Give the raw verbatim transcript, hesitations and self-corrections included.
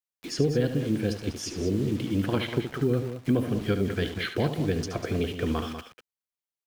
Wieso werden Investitionen in die Infrastruktur immer von irgendwelchen Sportevents abhängig gemacht?